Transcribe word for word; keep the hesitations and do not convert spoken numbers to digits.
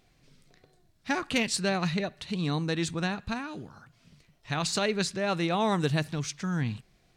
How canst thou help him that is without power? How savest thou the arm that hath no strength?